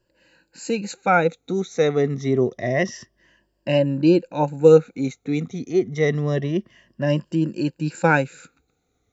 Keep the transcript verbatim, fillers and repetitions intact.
six five two seven zero S and date of birth is twenty eight January nineteen eighty five.